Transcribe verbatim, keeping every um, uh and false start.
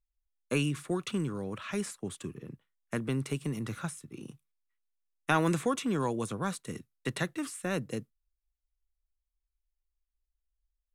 A fourteen-year-old high school student had been taken into custody. Now, when the fourteen-year-old was arrested, detectives said that